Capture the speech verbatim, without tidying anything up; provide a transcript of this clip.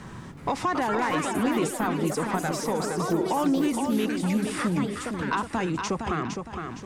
Ofada rice wey dey serve with ofada sauce go always make you full after you chop am.